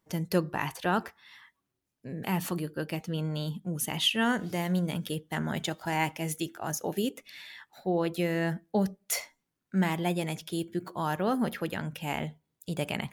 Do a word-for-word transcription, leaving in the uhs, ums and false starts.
tök bátrak, el fogjuk őket vinni úszásra, de mindenképpen majd csak, ha elkezdik az ovit, hogy ott már legyen egy képük arról, hogy hogyan kell idegenekkel